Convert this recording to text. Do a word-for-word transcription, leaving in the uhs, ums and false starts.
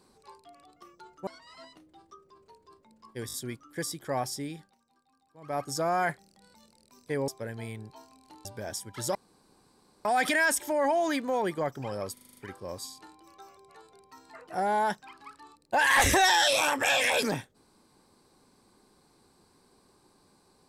Okay, so we Chrissy Crossy. Come on, Balthazar. Okay, well, but I mean, his best, which is all, all I can ask for. Holy moly, guacamole! That was pretty close. Uh.